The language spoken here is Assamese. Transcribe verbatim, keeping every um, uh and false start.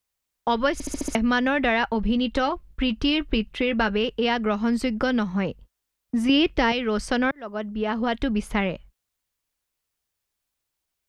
অৱশ্যে ৰেহমানৰ দ্বাৰা অভিনীত প্ৰীতিৰ পিতৃৰ বাবে এয়া গ্ৰহণযোগ্য নহয়, যিয়ে তাই ৰোছনৰ লগত বিয়া হোৱাটো বিচাৰে।